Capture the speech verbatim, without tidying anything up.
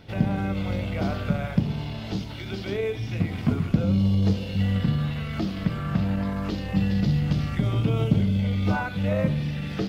Time we got back to the basics of love. Gonna lose my Texas